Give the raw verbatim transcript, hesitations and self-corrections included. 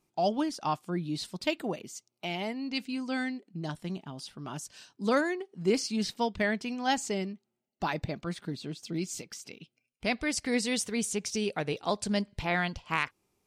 always offer useful takeaways. And if you learn nothing else from us, learn this useful parenting lesson by Pampers Cruisers three sixty. Pampers Cruisers three sixty are the ultimate parent hack.